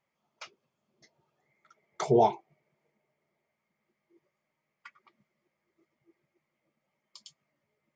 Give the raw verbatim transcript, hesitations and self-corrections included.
trois.